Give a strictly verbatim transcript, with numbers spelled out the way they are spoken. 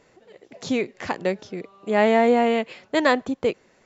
cute cut the cute ya ya ya ya then the auntie take